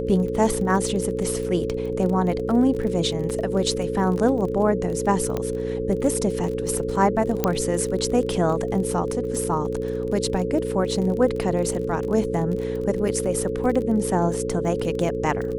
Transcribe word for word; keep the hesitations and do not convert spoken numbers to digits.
Being thus masters of this fleet, they wanted only provisions, of which they found little aboard those vessels, but this defect was supplied by the horses, which they killed and salted with salt, which by good fortune the woodcutters had brought with them, with which they supported themselves till they could get better.